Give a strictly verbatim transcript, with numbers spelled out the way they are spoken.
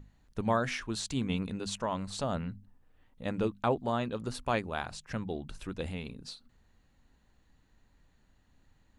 The marsh was steaming in the strong sun, and the outline of the spyglass trembled through the haze.